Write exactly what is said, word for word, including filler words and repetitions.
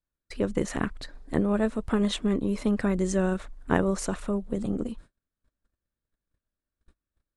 of this act, and whatever punishment you think I deserve, I will suffer willingly.